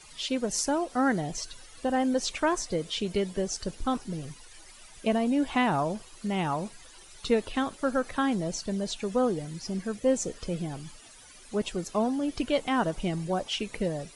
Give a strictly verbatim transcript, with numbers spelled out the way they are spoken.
She was so earnest that I mistrusted she did this to pump me, and I knew how, now, to account for her kindness to Mister Williams in her visit to him, which was only to get out of him what she could.